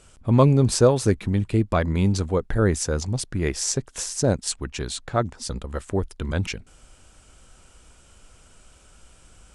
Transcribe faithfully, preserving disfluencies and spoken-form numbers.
Among themselves, they communicate by means of what Perry says must be a sixth sense, which is cognizant of a fourth dimension.